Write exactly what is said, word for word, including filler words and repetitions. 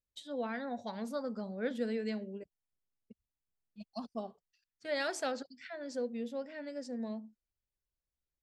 就是玩那种黄色的梗，我是觉得有点无聊。哦，对，然后小时候看的时候，比如说看那个什么。